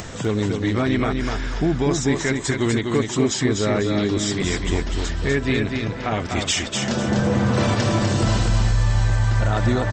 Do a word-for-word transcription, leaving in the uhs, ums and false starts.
aktuelnim zbivanjima u Bosni i Hercegovini kod susjeda i u svijetu. Edin Avdić. Radio